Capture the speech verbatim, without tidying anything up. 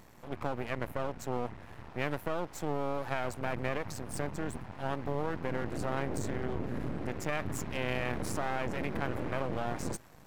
what we call the M F L tool. The M F L tool has magnetics and sensors on board that are designed to detect and size any kind of metal loss.